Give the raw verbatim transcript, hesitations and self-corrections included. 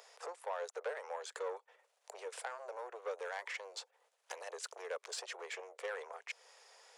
So far as the Barrymores go, we have found the motive of their actions, and that has cleared up the situation very much.